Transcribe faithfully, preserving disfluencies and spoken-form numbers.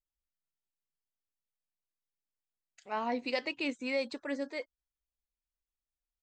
Ay, fíjate que sí, de hecho, por eso te,